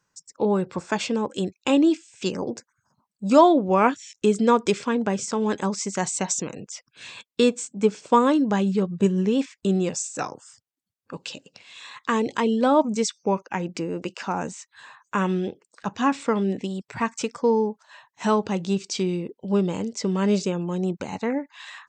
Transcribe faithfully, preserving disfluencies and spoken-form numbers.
or a professional in any field, your worth is not defined by someone else's assessment. It's defined by your belief in yourself. Okay. And I love this work I do because um, apart from the practical help I give to women to manage their money better,